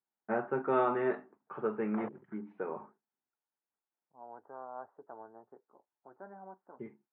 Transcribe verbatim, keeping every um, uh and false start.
綾鷹ね、片手によく聞いてたわ。あ、お茶してたもんね、結構。お茶にハマってたもん。け